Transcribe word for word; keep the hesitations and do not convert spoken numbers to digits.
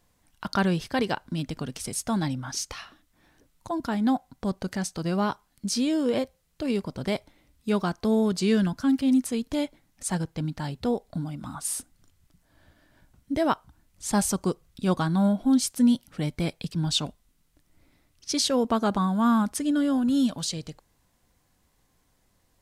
明るい光が見えてくる季節となりました。今回のポッドキャストでは自由へということで、ヨガと自由の関係について探ってみたいと思います。では早速ヨガの本質に触れていきましょう。師匠バガバンは次のように教えてくれます。